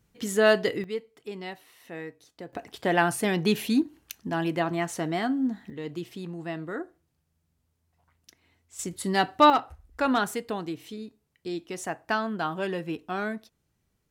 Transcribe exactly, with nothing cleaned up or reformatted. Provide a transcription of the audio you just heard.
Épisode huit et neuf euh, qui t'a, qui t'a lancé un défi dans les dernières semaines, le défi Movember. Si tu n'as pas commencé ton défi et que ça te tente d'en relever un,